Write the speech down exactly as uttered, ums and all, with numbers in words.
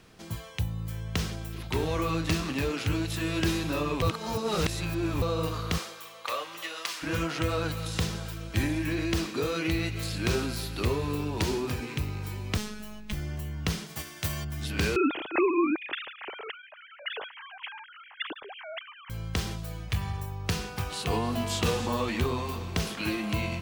В городе мне жители на красивых камнях лежать или гореть звездой. Звездой. Солнце мое, взгляни.